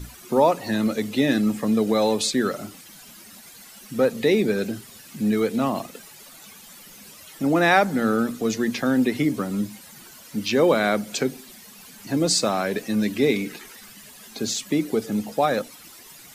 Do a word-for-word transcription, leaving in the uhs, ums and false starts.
brought him again from the well of Sirah. But David knew it not. And when Abner was returned to Hebron, Joab took him aside in the gate to speak with him quietly.